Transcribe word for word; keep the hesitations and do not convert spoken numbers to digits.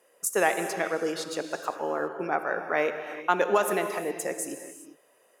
to that intimate relationship, the couple or whomever, right? Um, it wasn't intended to exceed.